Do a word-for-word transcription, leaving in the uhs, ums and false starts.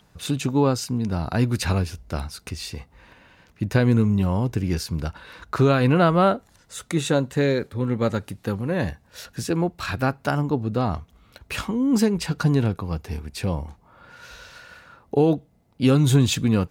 술 주고 왔습니다. 아이고 잘하셨다 숙희 씨. 비타민 음료 드리겠습니다. 그 아이는 아마 숙희 씨한테 돈을 받았기 때문에 글쎄 뭐 받았다는 것보다 평생 착한 일 할 것 같아요. 그렇죠? 옥연순 씨군요.